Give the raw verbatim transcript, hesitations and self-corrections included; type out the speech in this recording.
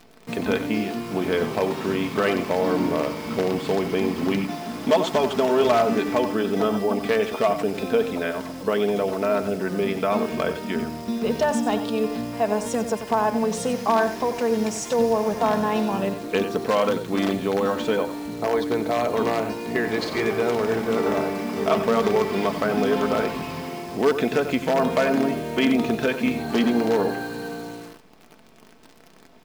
Kentucky, we have poultry, grain farm, uh, corn, soybeans, wheat. Most folks don't realize that poultry is the number one cash crop in Kentucky now, bringing in over nine hundred million dollars last year. It does make you have a sense of pride when we see our poultry in the store with our name on it. It's a product we enjoy ourselves. I've always been taught we're not here just to get it done, we're here to do it right. I'm proud to work with my family every day. We're a Kentucky farm family, feeding Kentucky, feeding the world.